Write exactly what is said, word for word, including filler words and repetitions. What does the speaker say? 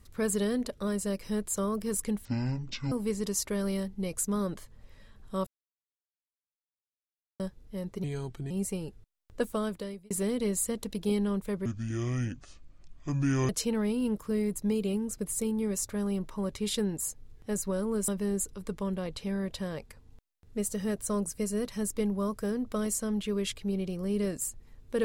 President Isaac Herzog has confirmed he'll visit Australia next month after Anthony Albanese. The five-day visit is set to begin on February the eighth, and the itinerary includes meetings with senior Australian politicians, as well as survivors of the Bondi terror attack. Mister Herzog's visit has been welcomed by some Jewish community leaders, but